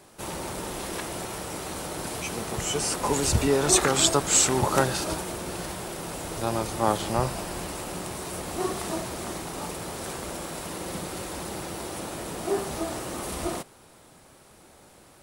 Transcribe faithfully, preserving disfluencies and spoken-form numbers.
Musimy to wszystko wyzbierać, każda pszczółka jest dla nas ważna.